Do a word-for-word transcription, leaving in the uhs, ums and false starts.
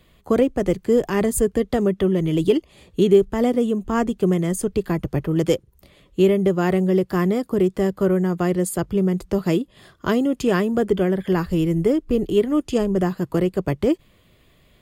குறைப்பதற்கு அரசு திட்டமிட்டுள்ள நிலையில் இது பலரையும் பாதிக்கும் என சுட்டிக்காட்டப்பட்டுள்ளது. இரண்டு வாரங்களுக்கான குறித்த கொரோனா வைரஸ் சப்ளிமெண்ட் தொகை ஐநூற்றி ஐம்பது டாலர்களாக இருந்து பின் இருநூற்றி ஐம்பதாக குறைக்கப்பட்டு